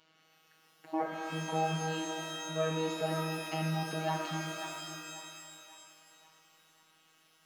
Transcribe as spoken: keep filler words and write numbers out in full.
Portobello, vermicelli, and motoyaki.